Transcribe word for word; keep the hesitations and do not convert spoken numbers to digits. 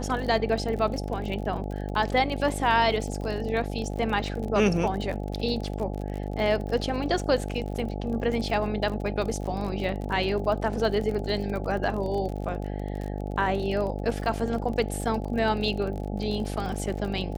personalidade de gostar de Bob Esponja. Então, até aniversário, essas coisas eu já fiz temático de Bob uhum. Esponja. E, tipo, é, eu tinha muitas coisas que sempre que me presenteavam me davam coisa de Bob Esponja. Aí eu botava os adesivos dele no meu guarda-roupa. Aí eu, eu ficava fazendo competição com meu amigo de infância também.